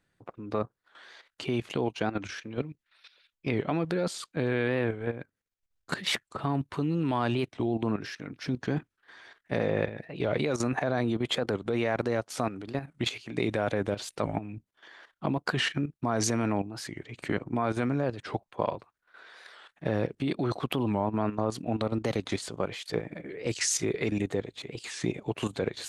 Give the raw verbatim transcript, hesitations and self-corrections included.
da keyifli olacağını düşünüyorum. E, ama biraz e, ve kış kampının maliyetli olduğunu düşünüyorum. Çünkü e, ya yazın herhangi bir çadırda yerde yatsan bile bir şekilde idare edersin, tamam mı? Ama kışın malzemen olması gerekiyor. Malzemeler de çok pahalı. E, bir uyku tulumu alman lazım. Onların derecesi var işte. Eksi elli derece, eksi otuz derece